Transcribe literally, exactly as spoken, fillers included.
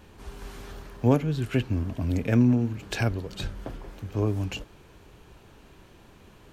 What was written on the emerald tablet the boy wanted?